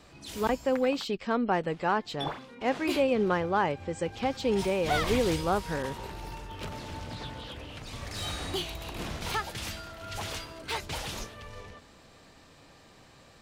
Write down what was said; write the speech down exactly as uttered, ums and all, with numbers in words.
Like the way she come by the gacha. Every day in my life is a catching day. I really love her.